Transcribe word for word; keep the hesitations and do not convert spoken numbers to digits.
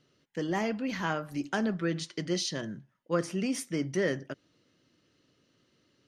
The library have the unabridged edition, or at least they did.